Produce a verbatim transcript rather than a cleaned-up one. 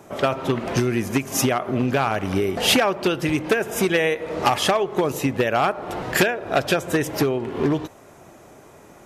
Tratatul jurisdicția Ungariei. Și autoritățile așa au considerat că aceasta este o lucru